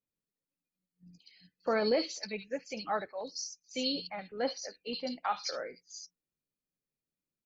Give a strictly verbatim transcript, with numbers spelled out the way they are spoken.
For a list of existing articles, see and List of Aten asteroids.